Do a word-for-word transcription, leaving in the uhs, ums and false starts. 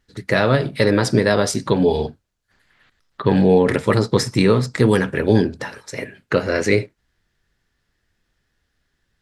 explicaba y además me daba así como, como refuerzos positivos. Qué buena pregunta, no sé, cosas así.